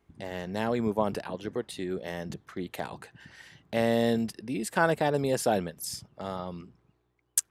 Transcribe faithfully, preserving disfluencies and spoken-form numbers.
And now we move on to Algebra two and Pre-Calc. And these Khan Academy assignments, um,